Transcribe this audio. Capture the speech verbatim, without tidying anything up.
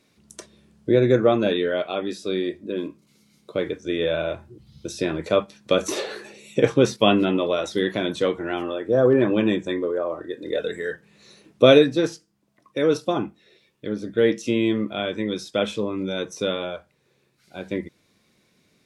We had a good run that year. Obviously, didn't quite get the uh, the Stanley Cup, but it was fun nonetheless. We were kind of joking around. We're like, yeah, we didn't win anything, but we all are getting together here. But it just, it was fun. It was a great team. Uh, I think it was special in that uh, I think